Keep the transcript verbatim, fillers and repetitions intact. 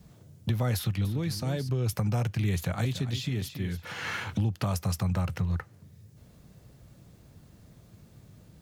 device-urile lui să aibă standardele astea. Aici de ce este lupta asta a standardelor?